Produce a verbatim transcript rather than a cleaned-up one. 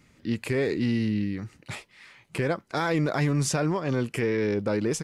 ¿Y qué? ¿Y qué era? Ah, hay, hay un salmo en el que David le dice